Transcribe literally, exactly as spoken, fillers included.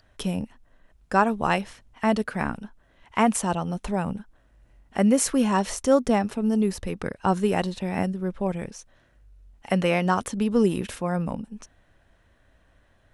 king, got a wife and a crown, and sat on the throne. And this we have still damp from the newspaper of the editor and the reporters, and they are not to be believed for a moment.